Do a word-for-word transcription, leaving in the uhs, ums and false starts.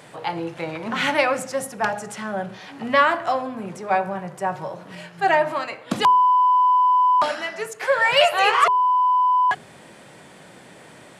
anything. And I was just about to tell him, not only do I want a double, but I want it double, and then just crazy.